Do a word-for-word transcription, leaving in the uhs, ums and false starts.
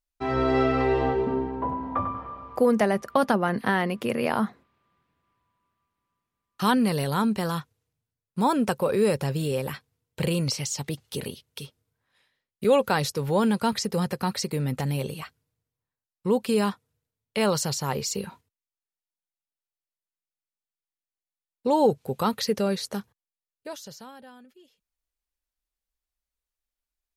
Kuuntelet Otavan äänikirjaa. Hannele Lampela, Montako yötä vielä, prinsessa Pikkiriikki. Julkaistu vuonna kaksituhattakaksikymmentäneljä. Lukija Elsa Saisio. Luukku kaksitoista, jossa saadaan vihdoin.